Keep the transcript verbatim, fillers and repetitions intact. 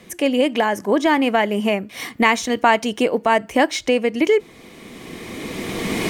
के लिए ग्लासगो जाने वाले हैं। नेशनल पार्टी के उपाध्यक्ष डेविड लिटिल